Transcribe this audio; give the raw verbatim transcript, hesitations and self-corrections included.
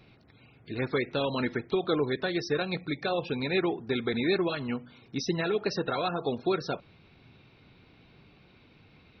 El jefe de Estado manifestó que los detalles serán explicados en enero del venidero año y señaló que se trabaja con fuerza